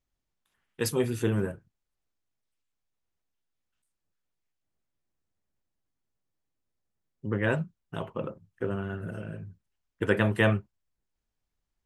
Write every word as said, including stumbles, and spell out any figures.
اسمه ايه في الفيلم ده؟ بجد؟ لا خلاص كده انا. كده كام كام؟